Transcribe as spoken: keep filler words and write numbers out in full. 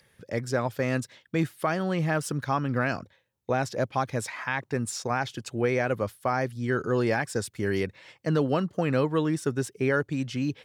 Exile fans may finally have some common ground. Last Epoch has hacked and slashed its way out of a five-year early access period, and the one point oh release of this A R P G